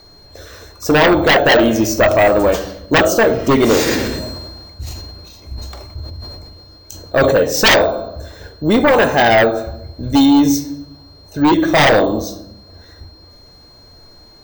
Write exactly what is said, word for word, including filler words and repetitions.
So now we've got that easy stuff out of the way. Let's start digging in. Okay, so we want to have these three columns